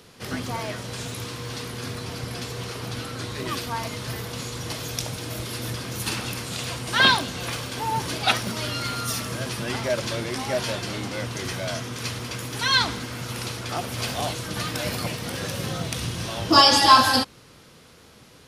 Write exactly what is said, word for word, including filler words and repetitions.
Okay. Oh! So you got to move. You got that move there figured out. Oh! Quiet stop.